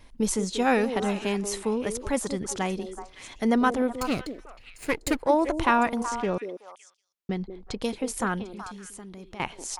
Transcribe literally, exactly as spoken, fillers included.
Missus Joe had her hands full as President's lady and the mother of ten, for it took all the power and skill to get her son into his Sunday best.